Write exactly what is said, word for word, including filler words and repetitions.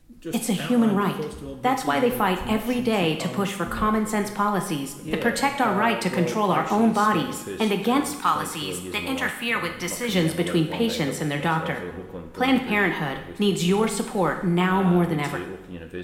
It's a human right. That's why they fight every day to push for common sense policies that protect our right to control our own bodies and against policies that interfere with decisions between patients and their doctor. Planned Parenthood needs your support now more than ever.